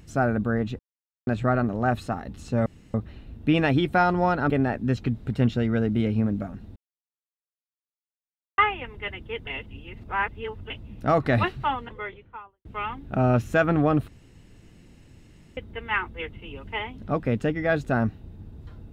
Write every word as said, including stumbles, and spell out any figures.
side of the bridge, and it's right on the left side. So being that he found one, I'm thinking that this could potentially really be a human bone. I am gonna get there to you. Right here with me. Okay. What phone number are you calling from? Uh, seven one. Get them out there to you, okay? Okay. Take your guys' time.